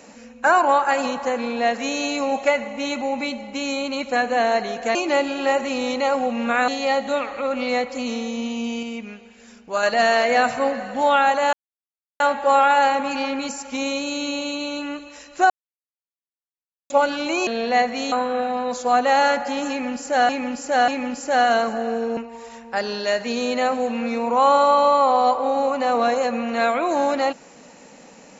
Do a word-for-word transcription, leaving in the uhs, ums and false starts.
أرأيت الذي يكذب بالدين فذلك من الذين هم عن يدع اليتيم ولا يحض على طعام المسكين فصلي الذين عن صلاتهم ساهون الذين هم يراءون ويمنعون